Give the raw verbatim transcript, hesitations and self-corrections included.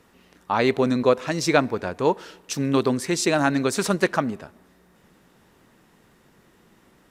아이 보는 것 한 시간보다도 중노동 세 시간 하는 것을 선택합니다.